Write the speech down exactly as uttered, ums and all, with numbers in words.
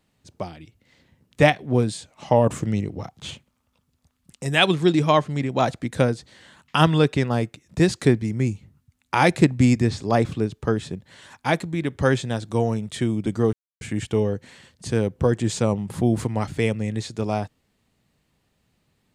body. That was hard for me to watch. And that was really hard for me to watch because I'm looking like this could be me. I could be this lifeless person. I could be the person that's going to the grocery store to purchase some food for my family, and this is the last